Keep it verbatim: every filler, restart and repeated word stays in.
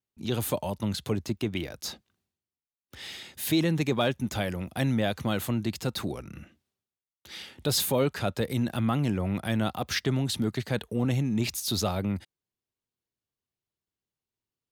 ihrer Verordnungspolitik gewährt. Fehlende Gewaltenteilung, ein Merkmal von Diktaturen. Das Volk hatte in Ermangelung einer Abstimmungsmöglichkeit ohnehin nichts zu sagen,